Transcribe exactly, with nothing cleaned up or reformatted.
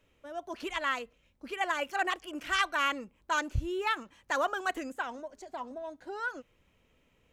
ไม่ว่ากูคิดอะไรกูคิดอะไรก็เรานัดกินข้าวกันตอนเที่ยงแต่ว่ามึงมาถึงสองสองโมงครึ่ง